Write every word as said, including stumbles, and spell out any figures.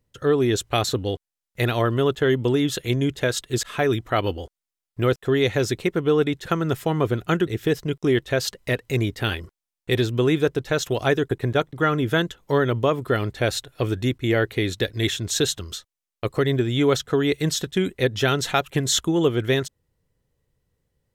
early as possible, and our military believes a new test is highly probable. North Korea has the capability to come in the form of an under a fifth nuclear test at any time. It is believed that the test will either conduct a ground event or an above-ground test of the D P R K's detonation systems. According to the U S Korea Institute at Johns Hopkins School of Advanced